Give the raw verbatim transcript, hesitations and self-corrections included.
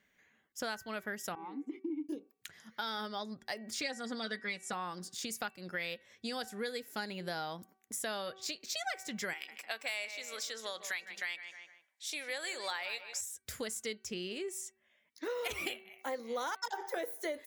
So that's one of her songs. um, I'll, I, she has some other great songs. She's fucking great. You know what's really funny though? So she she likes to drink. Okay, she's she's a little drink drink. She really likes Twisted Teas. I love Twisted